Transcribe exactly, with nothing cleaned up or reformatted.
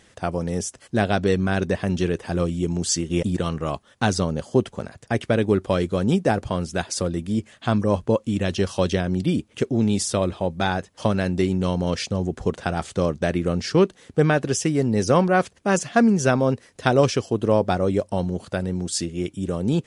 توانست لقب مرد حنجره طلایی موسیقی ایران را از آن خود کند. اکبر گلپایگانی در پانزده سالگی همراه با ایرج خواجه امیری که او نیز سالها بعد خواننده ناماشنا و پرطرفدار در ایران شد، به مدرسه نظام رفت و از همین زمان تلاش خود را برای آموختن موسیقی ایرانی